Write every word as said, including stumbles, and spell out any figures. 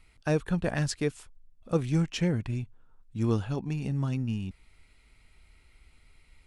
I have come to ask if, of your charity, you will help me in my need.